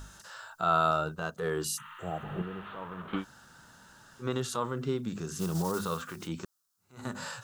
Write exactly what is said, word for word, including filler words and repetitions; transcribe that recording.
uh, that there's uh, diminished sovereignty, diminished sovereignty because you know Morozov's critique